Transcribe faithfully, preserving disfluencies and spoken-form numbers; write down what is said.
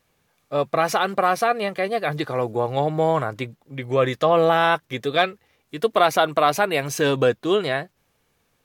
uh, perasaan-perasaan yang kayaknya nanti kalau gue ngomong nanti di gue ditolak gitu kan. Itu perasaan-perasaan yang sebetulnya